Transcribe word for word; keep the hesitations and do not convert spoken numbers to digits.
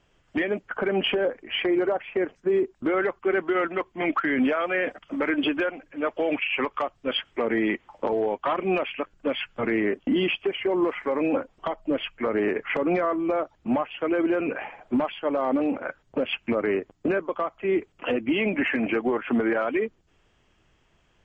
Benim fikrimçe şeýlerak şertli bölüklere bölmek mümkün. Yani birinciden ne komşuluk katnaşıkları, o karnaşlık katnaşıkları, işteş yoldaşların katnaşıkları, şonun ýalyna maşgala bilen maşgalanyň katnaşıkları. Ne bir gaty giň düşünje görüşmeli ýaly.